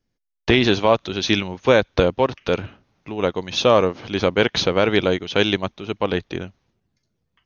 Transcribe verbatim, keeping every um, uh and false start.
Teises vaatuses ilmub Võetaja Porter, Luule Komissarov lisab erksa värvilaigu sallimatuse paletile.